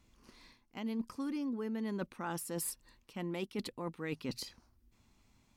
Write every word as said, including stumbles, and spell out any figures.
And including women in the process can make it or break it.